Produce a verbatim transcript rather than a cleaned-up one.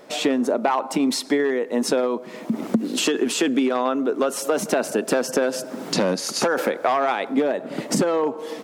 questions about team spirit, and so should, it should be on, but let's let's test it. Test, test. Test. Perfect. All right, good. So